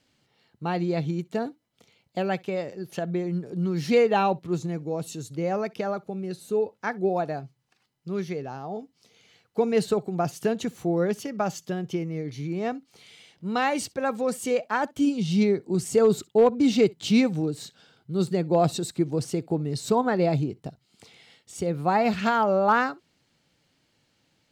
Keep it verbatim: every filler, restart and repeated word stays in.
Maria Rita, ela quer saber, no geral, para os negócios dela, que ela começou agora, no geral. Começou com bastante força e bastante energia, mas para você atingir os seus objetivos nos negócios que você começou, Maria Rita, você vai ralar